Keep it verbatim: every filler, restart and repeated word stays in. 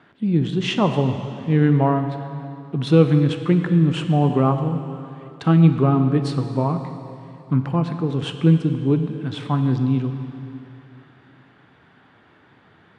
Use the shovel, he remarked, observing a sprinkling of small gravel, tiny brown bits of bark, and particles of splintered wood as fine as needle.